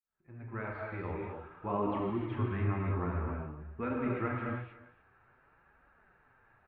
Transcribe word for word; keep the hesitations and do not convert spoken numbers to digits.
In the grass field, while its roots remain on the ground, let it be drenched